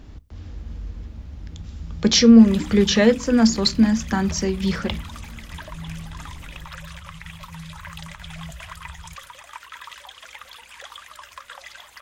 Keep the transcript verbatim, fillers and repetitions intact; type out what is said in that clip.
почему не включается насосная станция вихрь?